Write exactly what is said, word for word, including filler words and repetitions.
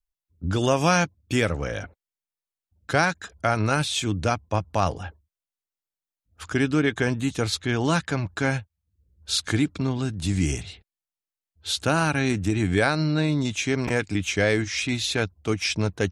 Глава первая. Как она сюда попала? В коридоре кондитерской «Лакомка» скрипнула дверь. Старая, деревянная, ничем не отличающаяся от точно